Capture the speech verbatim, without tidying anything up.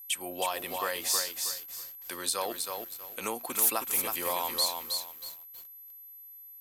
wide embrace. The result, an awkward flapping of your arms.